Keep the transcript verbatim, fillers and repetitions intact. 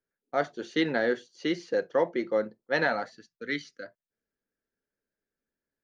astus sinna just sisse tropikond venelastest turiste.